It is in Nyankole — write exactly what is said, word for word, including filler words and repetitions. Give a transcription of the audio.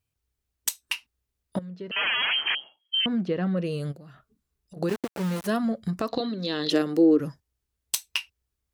Omugyera muraingwa ogurikugumizamu mpaka omu nyanja mbuuro.